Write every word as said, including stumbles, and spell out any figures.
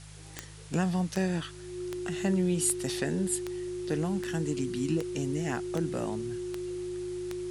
L'inventeur Henry Stephens de l'encre indélébile est né à Holborn.